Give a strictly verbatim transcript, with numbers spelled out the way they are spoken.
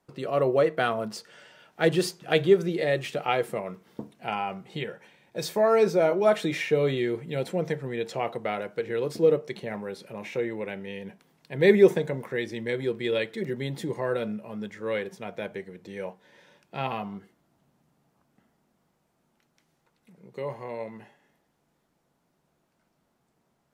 the auto white balance, I just, I give the edge to iPhone um, here. As far as, uh, we'll actually show you, you know, it's one thing for me to talk about it, but here, let's load up the cameras and I'll show you what I mean. And maybe you'll think I'm crazy. Maybe you'll be like, dude, you're being too hard on, on the Droid. It's not that big of a deal. Um, we'll go home.